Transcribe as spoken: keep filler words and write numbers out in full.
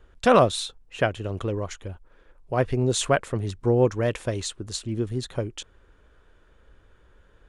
"Tell us," shouted Uncle Eroshka, wiping the sweat from his broad red face with the sleeve of his coat.